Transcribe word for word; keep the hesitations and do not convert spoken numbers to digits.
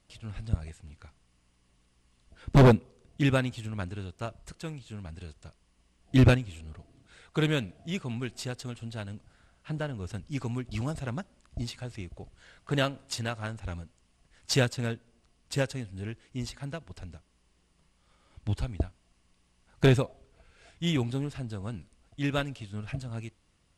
기준을 한정하겠습니까? 법은 일반인 기준으로 만들어졌다. 특정 기준으로 만들어졌다. 일반인 기준으로. 그러면 이 건물 지하층을 존재하는 한다는 것은 이 건물 이용한 사람만 인식할 수 있고 그냥 지나가는 사람은 지하층을 지하층의 존재를 인식한다? 못한다? 못합니다. 그래서 이 용적률 산정은 일반인 기준으로 한정하기